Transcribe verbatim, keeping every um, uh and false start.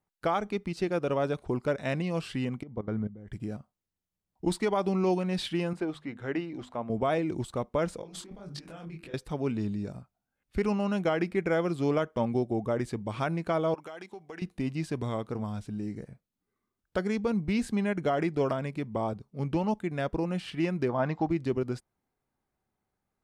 Car के पीछे का दरवाजा खोलकर एनी और श्रीयन के बगल में बैठ गया। उसके बाद उन लोगों ने श्रीयन से उसकी घड़ी, उसका मोबाइल, उसका पर्स और उसके पास जितना भी कैश था वो ले लिया। फिर उन्होंने गाड़ी के ड्राइवर जोला टोंगो को गाड़ी से बाहर निकाला और गाड़ी को बड़ी तेजी से भगाकर वहां से ले गए। तकरीबन बीस मिनट गाड़ी दौड़ाने के बाद उन दोनों किडनैपरों ने श्रीयन देवानी को भी जबरदस्ती